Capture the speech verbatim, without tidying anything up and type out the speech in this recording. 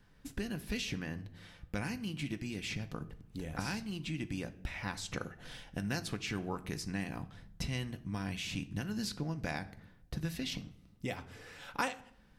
You've been a fisherman, but I need you to be a shepherd. Yes. I need you to be a pastor. And that's what your work is now. Tend my sheep. None of this going back to the fishing. Yeah. I